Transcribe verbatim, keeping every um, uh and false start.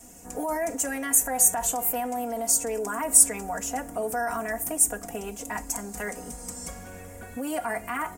Or join us for a special Family Ministry live stream worship over on our Facebook page at ten thirty. We are at